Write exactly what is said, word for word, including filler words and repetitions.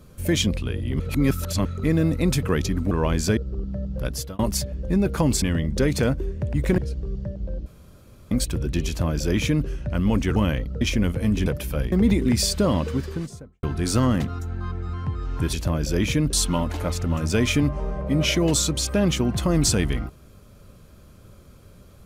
efficiently in an integrated visualization that starts in the concerning data. You can, thanks to the digitization and modularization of engine phase, immediately start with conceptual design. Digitization, smart customization ensures substantial time saving.